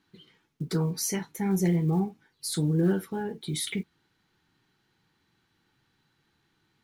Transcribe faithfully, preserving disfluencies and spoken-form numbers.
dont certains éléments sont l'œuvre du sculpteur.